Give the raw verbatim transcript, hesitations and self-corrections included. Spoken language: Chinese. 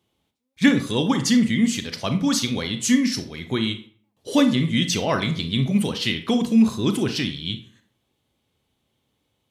任何未经允许的传播行为均属违规。欢迎与九二零影音工作室沟通合作事宜。